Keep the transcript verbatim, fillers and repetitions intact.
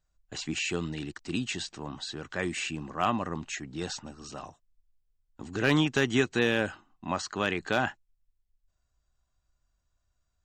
освещенный электричеством, сверкающий мрамором чудесных зал. В гранит одетая Москва-река